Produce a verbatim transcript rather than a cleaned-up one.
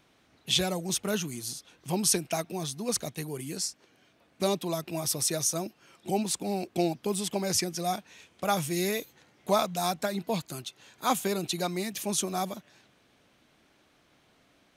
gera alguns prejuízos. Vamos sentar com as duas categorias, tanto lá com a associação, como com, com todos os comerciantes lá, para ver qual a data importante. A feira antigamente funcionava